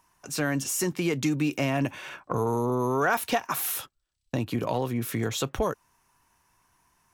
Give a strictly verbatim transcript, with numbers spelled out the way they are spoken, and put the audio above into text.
Zerns, Cynthia Doobie, and Rafcaf. Thank you to all of you for your support.